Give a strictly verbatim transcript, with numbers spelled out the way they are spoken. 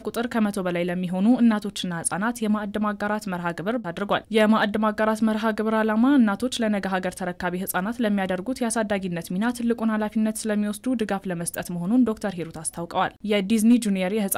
ቁጥር ከመቶ በላይ ለሚሆኑ እናቶችና ህጻናት የማዕድ ማጋራት መርሃ ግብር አድርጓል። የማዕድ ማጋራት መርሃ ግብር ዓላማ እናቶች ለነገ ሀገር ተረካቢ ህጻናት ለሚያደርጉት ያሳዳጊነት ሚና ትልቁን ኃላፊነት ስለሚወስዱ ድጋፍ ለመስጠት መሆኑን ዶክተር ሂሩት አስታውቀዋል። የዲዝኒ ጁኒየር